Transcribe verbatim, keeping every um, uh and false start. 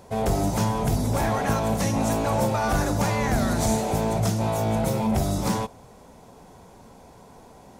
wearing out the things that nobody wears.